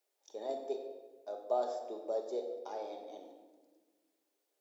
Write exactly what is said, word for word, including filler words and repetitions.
Can I take a bus to Budget I N N?